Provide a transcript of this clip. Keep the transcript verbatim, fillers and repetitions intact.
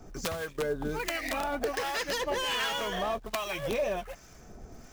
Sorry, brethren. Look at mom come out. Mom come out like, yeah.